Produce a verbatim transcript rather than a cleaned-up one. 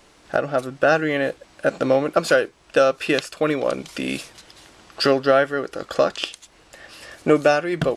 I don't have a battery in it at the moment. I'm sorry, the P S twenty-one, the drill driver with the clutch. No battery, but